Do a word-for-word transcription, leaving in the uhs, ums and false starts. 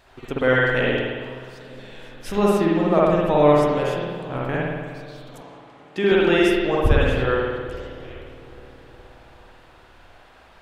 with the barricade. So let's see, what about pinfall or submission? Okay. Do at least one finisher.